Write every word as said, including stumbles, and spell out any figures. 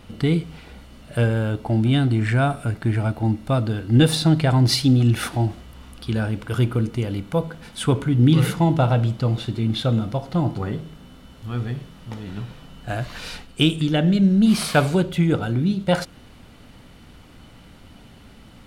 Euh, combien déjà, euh, que je raconte pas, de neuf cent quarante-six mille francs qu'il a ré récolté à l'époque, soit plus de mille oui. francs par habitant. C'était une somme importante. Oui, oui, oui. oui non. Hein? Et il a même mis sa voiture à lui.